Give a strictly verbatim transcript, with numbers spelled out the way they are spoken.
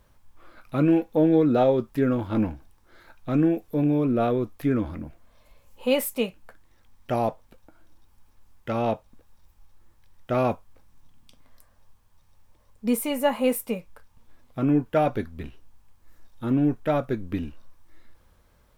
Anu ongo lao tino hano. Anu ongo lao tino hano. Haystack. Top. Top. Top. This is a haystack. Anu topic bill. Anu topic bill.